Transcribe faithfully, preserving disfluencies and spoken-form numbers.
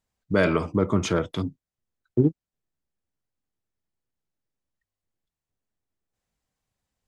Bello, bel concerto.